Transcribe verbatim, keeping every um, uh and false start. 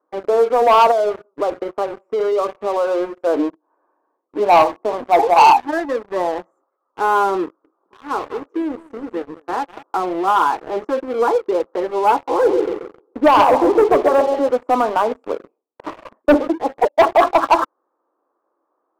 Like, there's a lot of, like, there's, like, serial killers and, you know, things like that. I've heard of this. Um, wow, eighteen seasons. That's a lot. And so if you like it, there's a lot for you. Yeah, I think we could get us through the summer nicely.